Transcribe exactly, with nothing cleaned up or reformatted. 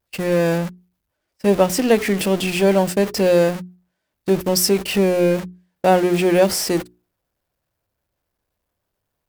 que ça fait partie de la culture du viol, en fait, euh, de penser que ben, le violeur, c'est